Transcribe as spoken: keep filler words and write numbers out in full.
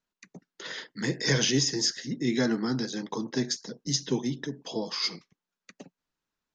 Mais Hergé s'inscrit également dans un contexte historique proche.